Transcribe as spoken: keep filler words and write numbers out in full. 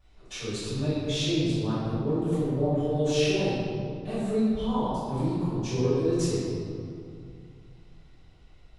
Choice to make machines like the wonderful one-hole Shay, every part of equal durability.